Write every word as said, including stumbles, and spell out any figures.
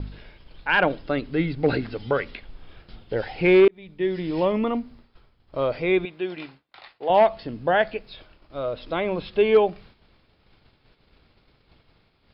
I don't think these blades will break. They're heavy duty aluminum, uh, heavy duty locks and brackets, uh, stainless steel.